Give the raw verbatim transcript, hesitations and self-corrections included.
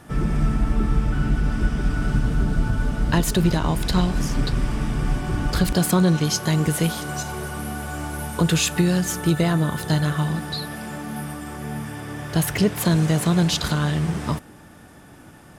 Als du wieder auftauchst, trifft das Sonnenlicht dein Gesicht und du spürst die Wärme auf deiner Haut, das Glitzern der Sonnenstrahlen auf